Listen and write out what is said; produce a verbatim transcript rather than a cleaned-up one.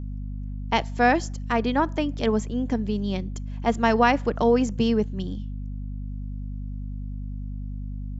At first, I did not think it was inconvenient, as my wife would always be with me.